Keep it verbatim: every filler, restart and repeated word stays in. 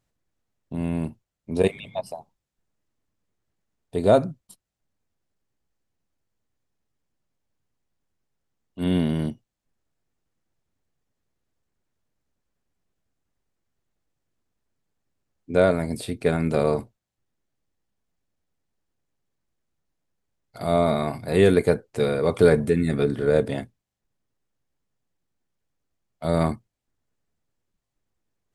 امم زي مين مثلا؟ بجد؟ امم لا، ما كانش فيه الكلام ده. اه. اه، هي اللي كانت واكلة الدنيا بالراب يعني. اه.